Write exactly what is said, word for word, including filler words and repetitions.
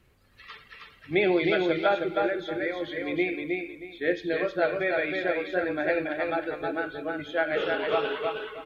מיהו עם השבת ופלג של היום שמיני שיש נרות הרבה והאישה רוצה למהר מחמת הזמן שלא נשאר הישר